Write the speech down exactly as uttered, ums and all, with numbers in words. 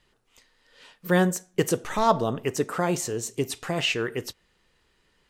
Friends, it's a problem, it's a crisis, it's pressure, it's